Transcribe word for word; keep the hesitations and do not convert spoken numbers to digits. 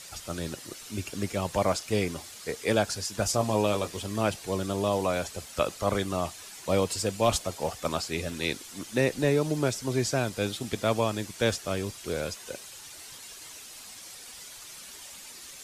niin mikä on paras keino? Eläksä sitä samalla lailla kuin se naispuolinen laulaja sitä tarinaa, vai oot se sen vastakohtana siihen, niin ne, ne ei ole mun mielestä semmosia sääntöjä, sun pitää vaan niinku testaa juttuja ja sitten